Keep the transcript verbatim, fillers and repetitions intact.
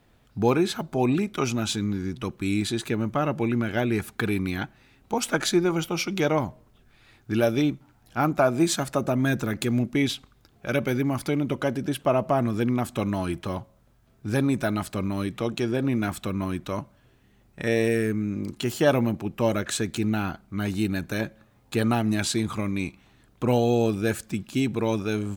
μπορείς απολύτως να συνειδητοποιήσεις και με πάρα πολύ μεγάλη ευκρίνεια πώς ταξίδευες τόσο καιρό. Δηλαδή, αν τα δεις αυτά τα μέτρα και μου πεις ρε παιδί μου, αυτό είναι το κάτι της παραπάνω, δεν είναι αυτονόητο, δεν ήταν αυτονόητο και δεν είναι αυτονόητο ε, και χαίρομαι που τώρα ξεκινά να γίνεται και να μια σύγχρονη προοδευτική, προοδευ,